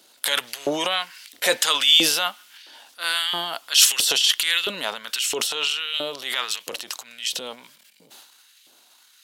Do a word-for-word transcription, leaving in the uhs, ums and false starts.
carbura, catalisa uh, as forças de esquerda, nomeadamente as forças uh, ligadas ao Partido Comunista